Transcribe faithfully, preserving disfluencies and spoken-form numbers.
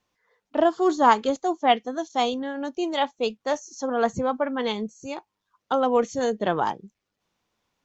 Refusar aquesta oferta de feina no tindrà efectes sobre la seva permanència en la borsa de treball.